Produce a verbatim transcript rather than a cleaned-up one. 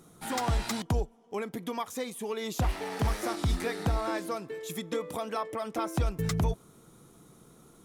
Sur un couteau, Olympique de Marseille sur les écharpes. Max à Y dans la zone, j'évite de prendre la plantation.